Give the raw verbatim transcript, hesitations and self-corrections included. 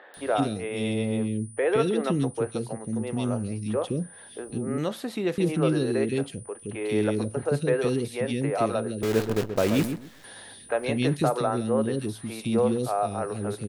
Mira, Mira, eh, eh, Pedro Pedro tiene una tiene una propuesta, propuesta, como tú como tú mismo lo mismo has lo has dicho. dicho, Eh, eh, no sé si sí definirlo de definido de derecha, derecha, porque la porque la propuesta de propuesta de Pedro, Pedro, si si bien bien te te habla del habla del progreso del progreso del país, país, también te también te está está hablando hablando de de subsidios subsidios a, a a, a los los